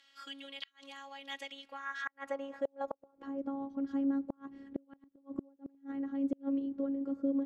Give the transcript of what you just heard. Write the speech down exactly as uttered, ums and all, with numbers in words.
คืนอยู่ในทางยาวไว้น่าจะดีกว่าค่ะน่าจะดีขึ้นแล้วก็ปลอดภัยต่อคนไข้มากกว่าหรือว่าถ้าเกิดว่ากลัวจะไม่หายนะคะจริงๆเรามีอีกตัวหนึ่งก็คือ